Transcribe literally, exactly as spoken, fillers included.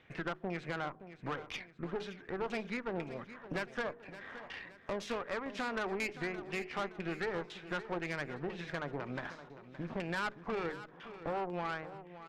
So that thing is gonna break because it, it doesn't give anymore. That's it. And so every time that we they, they try to do this, that's what they're gonna get. This is gonna get a mess. You cannot put old wine